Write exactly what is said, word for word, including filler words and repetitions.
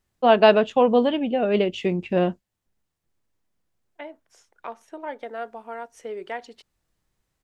Galiba çorbaları bile öyle çünkü. Evet, Asyalar genel baharat seviyor. Gerçi